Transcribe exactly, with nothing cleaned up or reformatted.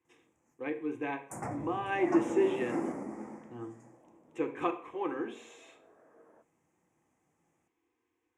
right, was that my decision um, to cut corners